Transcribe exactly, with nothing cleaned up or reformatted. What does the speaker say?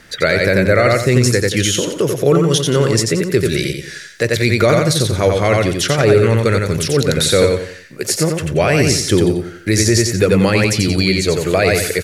right? And there are things that you sort of almost know instinctively that regardless of how hard you try, you're not going to control them. So it's not wise to resist the mighty wheels of life.